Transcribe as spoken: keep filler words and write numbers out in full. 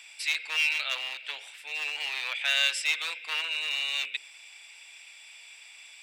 أو تخفوه يحاسبكم